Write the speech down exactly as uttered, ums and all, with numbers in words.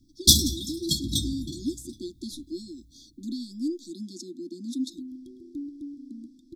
했을 때 이때 주고요. 물의 양은 다른 계절보다는 좀 적.